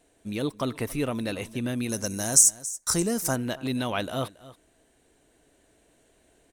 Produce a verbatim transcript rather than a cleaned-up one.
يلقى الكثير من الاهتمام لدى الناس، خلافا للنوع الآخر.